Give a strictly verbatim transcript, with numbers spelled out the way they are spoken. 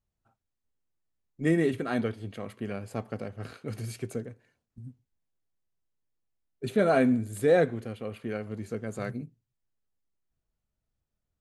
Nee, nee, ich bin eindeutig ein Schauspieler. Ich habe gerade einfach auf dich gezögert. Mhm. Ich bin ein sehr guter Schauspieler, würde ich sogar sagen.